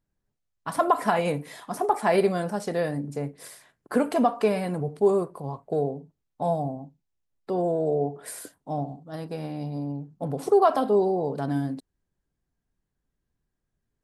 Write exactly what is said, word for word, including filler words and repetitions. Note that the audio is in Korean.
아, 삼 박 사 일. 어, 삼 박 사 일이면 사실은 이제 그렇게밖에는 못 볼 것 같고, 어, 또, 어, 만약에, 어, 뭐, 후루가다도 나는